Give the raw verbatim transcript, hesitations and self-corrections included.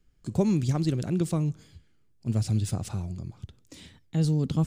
gekommen? Wie haben Sie damit angefangen? Und was haben Sie für Erfahrungen gemacht? Also darauf